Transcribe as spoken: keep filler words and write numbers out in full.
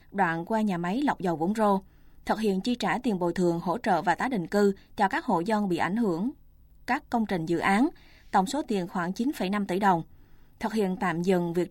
đoạn qua nhà máy lọc dầu Vũng Rô, thực hiện chi trả tiền bồi thường, hỗ trợ và tái định cư cho các hộ dân bị ảnh hưởng các công trình dự án, tổng số tiền khoảng chín phẩy năm tỷ đồng, thực hiện tạm dừng việc